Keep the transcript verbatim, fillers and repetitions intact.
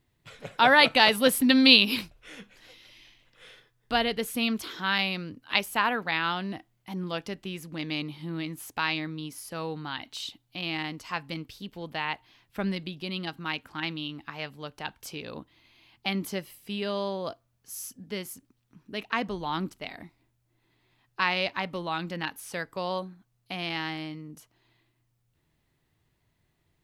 All right, guys, listen to me. But at the same time, I sat around and looked at these women who inspire me so much and have been people that from the beginning of my climbing, I have looked up to. And to feel this, like I belonged there. I I belonged in that circle, and